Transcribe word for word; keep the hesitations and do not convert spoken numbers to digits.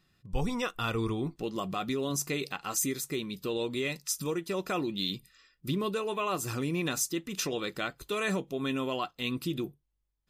Bohyňa Aruru, podľa babylonskej a asýrskej mytológie stvoriteľka ľudí, vymodelovala z hliny na stepi človeka, ktorého pomenovala Enkidu.